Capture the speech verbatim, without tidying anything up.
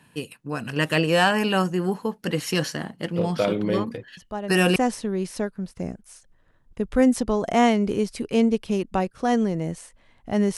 Eh, bueno, la calidad de los dibujos preciosa, hermoso todo, Totalmente. But an pero le- accessory circumstance. The principal end is to indicate by cleanliness, and the